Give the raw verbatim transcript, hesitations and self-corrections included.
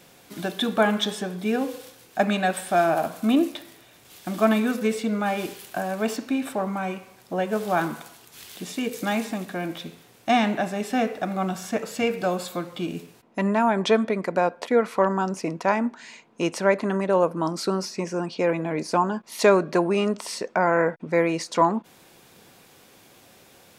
the two bunches of dill, I mean of uh, mint. I'm gonna use this in my uh, recipe for my leg of lamb. You see, it's nice and crunchy. And as I said, I'm gonna sa save those for tea. And now I'm jumping about three or four months in time. It's right in the middle of monsoon season here in Arizona, so the winds are very strong.